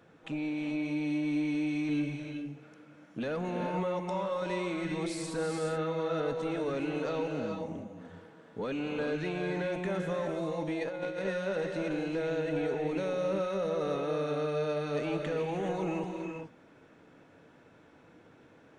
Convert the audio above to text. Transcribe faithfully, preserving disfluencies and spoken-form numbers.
له مقاليد السماوات والأرض والذين كفروا بآيات الله أولئك هم